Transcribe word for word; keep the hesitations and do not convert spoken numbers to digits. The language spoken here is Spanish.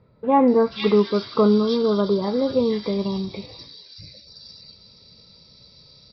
Eran dos grupos con número variable de integrantes.